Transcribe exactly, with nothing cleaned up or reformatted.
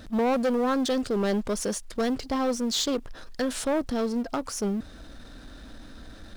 More than one gentleman possessed twenty thousand sheep and four thousand oxen.